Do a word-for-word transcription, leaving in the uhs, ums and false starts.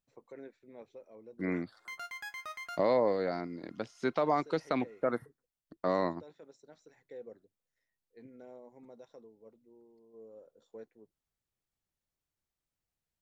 فكرني بفيلم أفلا- اولاد رزق. امم اه يعني بس طبعا نفس قصة الحكايه، مختلفة. قصه اه. مختلفه بس نفس الحكايه برضو. ان هم دخلوا برضو اخوات